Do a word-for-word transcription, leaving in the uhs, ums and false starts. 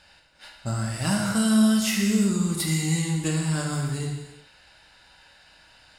А я хочу тебя.